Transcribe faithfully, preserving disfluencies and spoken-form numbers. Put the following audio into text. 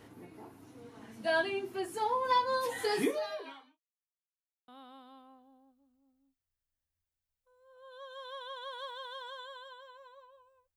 Darling, faisons l'amour ce soir.